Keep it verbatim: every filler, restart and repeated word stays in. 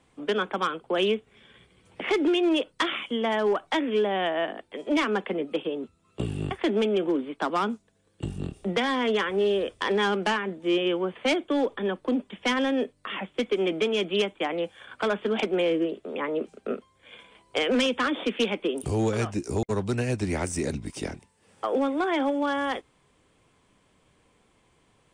ربنا طبعا كويس، خد مني احلى واغلى نعمه كانت دهاني، اخد مني جوزي طبعا. ده يعني انا بعد وفاته انا كنت فعلا حسيت ان الدنيا ديت يعني خلاص الواحد ما يعني ما يتعش فيها تاني. هو قادر، هو ربنا قادر يعزي قلبك يعني. والله هو